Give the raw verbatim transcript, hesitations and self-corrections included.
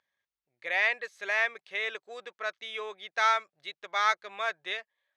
grand slam खेलकूद प्रतियोगिता जितबाक मध्य